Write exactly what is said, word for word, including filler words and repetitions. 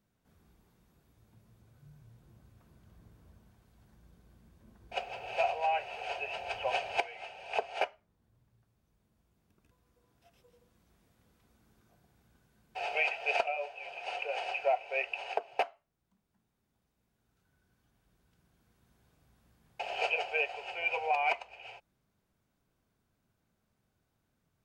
Vehicle through the lights.